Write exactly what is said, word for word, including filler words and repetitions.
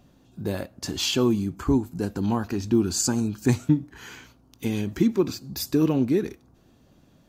that to show you proof that the markets do the same thing. And people still don't get it.